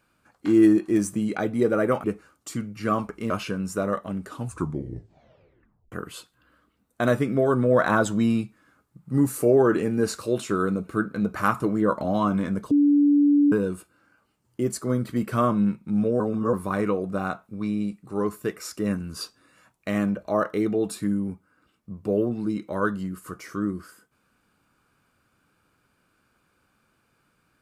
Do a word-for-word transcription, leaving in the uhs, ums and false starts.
is, is the idea that I don't want to jump in discussions that are uncomfortable. And I think more and more as we move forward in this culture and the and the path that we are on and the culture we live, it's going to become more and more vital that we grow thick skins and are able to boldly argue for truth.